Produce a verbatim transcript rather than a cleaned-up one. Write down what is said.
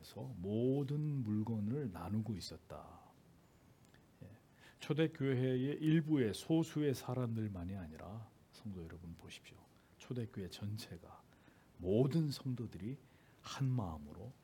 모든 물건을 나누고 있었다. 초대교회의 일부의 소수의 사람들만이 아니라 성도 여러분 보십시오. 초대교회 전체가 모든 성도들이 한 마음으로